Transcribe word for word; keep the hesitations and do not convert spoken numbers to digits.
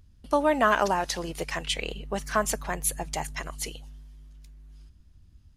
People were not allowed to leave the country, with consequence of death penalty.